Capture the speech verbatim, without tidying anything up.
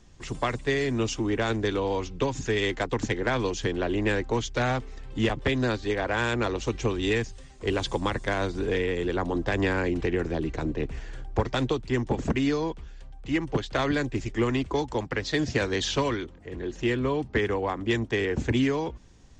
Por su parte, no subirán de los doce, catorce grados en la línea de costa y apenas llegarán a los ocho o diez en las comarcas de la montaña interior de Alicante. Por tanto, tiempo frío, tiempo estable anticiclónico con presencia de sol en el cielo, pero ambiente frío.